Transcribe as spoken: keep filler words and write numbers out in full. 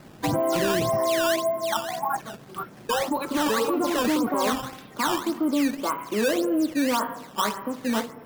東北の新潟県と快速電車上野行きが発車します。